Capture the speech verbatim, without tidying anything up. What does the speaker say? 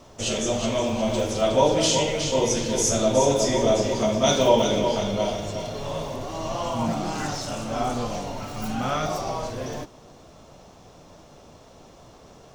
انشاءالله همه حاجت روا بشیم با ذکر صلواتی بر محمد و آل محمد.